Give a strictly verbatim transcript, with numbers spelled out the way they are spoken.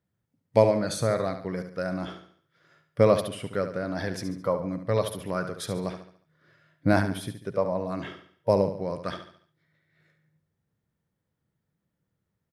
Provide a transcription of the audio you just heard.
palomies sairaankuljettajana, pelastussukeltajana Helsingin kaupungin pelastuslaitoksella, nähnyt sitten tavallaan palopuolta